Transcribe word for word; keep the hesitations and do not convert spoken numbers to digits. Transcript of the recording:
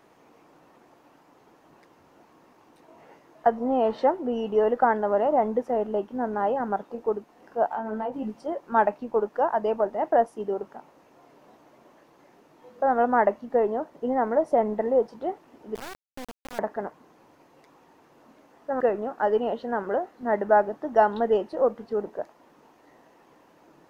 അതിനുശേഷം വീഡിയോയിൽ കാണുന്ന പോലെ രണ്ട് സൈഡിലേക്ക് നന്നായി അമർത്തി കൊടുക്കുക, നന്നായി തിരിച്ച് മടക്കി കൊടുക്കുക. അതേപോലെ തന്നെ പ്രസ് ചെയ്ത് കൊടുക്കുക. ഇപ്പോൾ നമ്മൾ മടക്കി കഴിഞ്ഞു. ഇനി നമ്മൾ സെൻറ്ററിൽ വെച്ചിട്ട് ഇത് മടക്കണം. കഴിഞ്ഞു. അതിനുശേഷം നമ്മൾ നടുഭാഗത്ത് ഗമ്മ് തേച്ച് ഒട്ടിച്ചു കൊടുക്കുക.